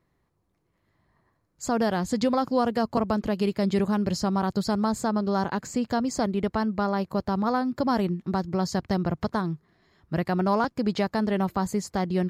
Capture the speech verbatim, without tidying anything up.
Saudara, sejumlah keluarga korban tragedi Kanjuruhan bersama ratusan massa menggelar aksi Kamisan di depan Balai Kota Malang kemarin empat belas September petang. Mereka menolak kebijakan renovasi Stadion